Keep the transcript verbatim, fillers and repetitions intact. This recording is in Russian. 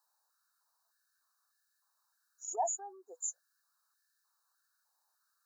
ясновидец.